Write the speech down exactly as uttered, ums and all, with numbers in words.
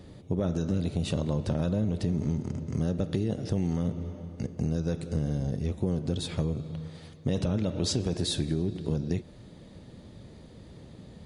وبعد ذلك إن شاء الله تعالى نتم ما بقي، ثم يكون الدرس حول ما يتعلق بصفة السجود والذكر